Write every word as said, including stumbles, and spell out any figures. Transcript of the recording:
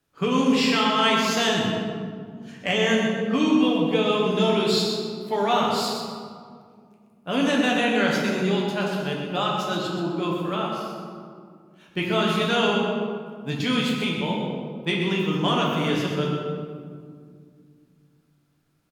Whom shall I send? And who will go, notice, for us? Now, isn't that interesting? In the Old Testament, God says who will go for us. Because, you know, the Jewish people, they believe in monotheism, but